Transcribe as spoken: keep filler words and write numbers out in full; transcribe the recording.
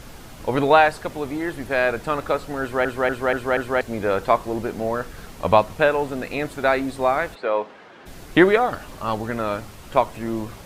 Over the last couple of years, we've had a ton of customers ready me to talk a little bit more about the pedals and the amps that I use live. So here we are. Uh, we're gonna talk through